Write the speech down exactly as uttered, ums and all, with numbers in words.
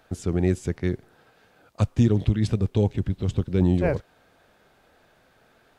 Venezia che attira un turista da Tokyo piuttosto che da New York. Certo.